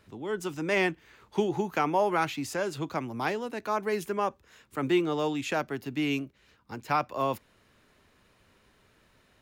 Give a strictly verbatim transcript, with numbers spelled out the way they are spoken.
The words of the man who hukamo, Rashi says, hukam l'mayla, that God raised him up from being a lowly shepherd to being on top of